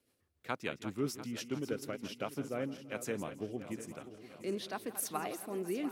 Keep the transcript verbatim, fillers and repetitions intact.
Katja, du wirst die Stimme der zweiten Staffel sein. Erzähl mal, worum geht's denn da? In Staffel zwei von Seelen